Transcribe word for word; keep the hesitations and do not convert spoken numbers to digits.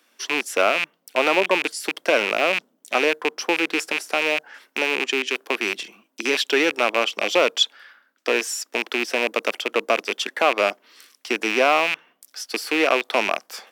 różnice, one mogą być subtelne, ale jako człowiek jestem w stanie na nie udzielić odpowiedzi. I jeszcze jedna ważna rzecz, to jest z punktu widzenia badawczego bardzo ciekawe, kiedy ja stosuję automat